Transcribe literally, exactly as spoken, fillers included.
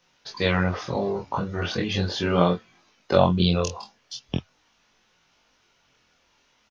There are full conversations throughout the meal.